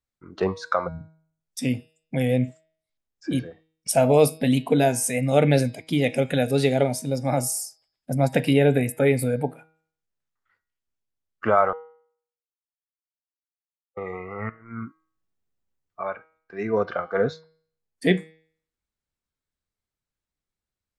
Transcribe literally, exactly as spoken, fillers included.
James Cameron. Sí, muy bien. Sí, Y, sí. o sea, vos, películas enormes en taquilla, creo que las dos llegaron a ser las más, las más taquilleras de la historia en su época. Claro. Em, a ver, te digo otra, ¿crees? Sí,